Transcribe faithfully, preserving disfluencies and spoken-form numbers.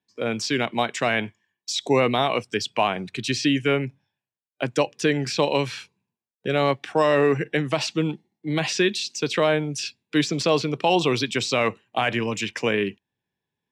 and Sunak might try and squirm out of this bind. Could you see them adopting sort of, you know, a pro-investment message to try and boost themselves in the polls, or is it just so ideologically